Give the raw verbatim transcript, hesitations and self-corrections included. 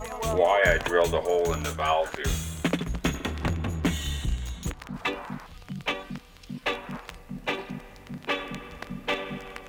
why I drilled a hole in the valve here.